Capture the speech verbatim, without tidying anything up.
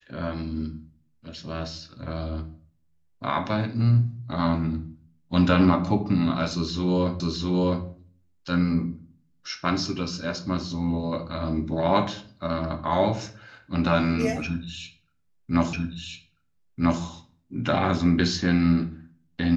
ähm, was war's, äh, bearbeiten ähm, und dann mal gucken. Also so, so, so, dann spannst du das erstmal so ähm, broad äh, auf und dann Ja. wahrscheinlich noch, noch da so ein bisschen in